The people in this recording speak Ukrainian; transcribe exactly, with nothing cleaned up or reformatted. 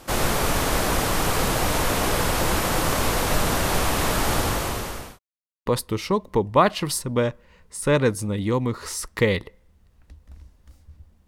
Пастушок побачив себе серед знайомих скель.